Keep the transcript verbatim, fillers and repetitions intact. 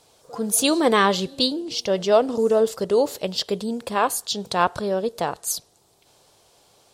Cun siu menaschi pign sto Gion Rudolf Caduff en scadin cass tschentar prioritads.